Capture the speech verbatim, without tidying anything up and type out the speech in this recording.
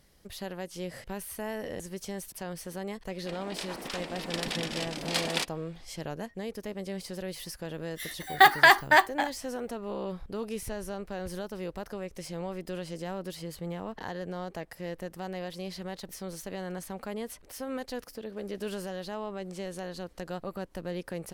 przerwać ich passę zwycięstw w całym sezonie. Także no myślę, że tutaj ważny mecz będzie w tą środę. No i tutaj będziemy chcieli zrobić wszystko, żeby te trzy punkty tu zostały. Ten nasz sezon to był długi sezon, powiem, zlotów i upadków, jak to się mówi, dużo się działo, dużo się zmieniało, ale no tak, te dwa najważniejsze mecze są zostawione na sam koniec. To są mecze, od których będzie dużo zależało, będzie zależało od tego układ tabeli końca.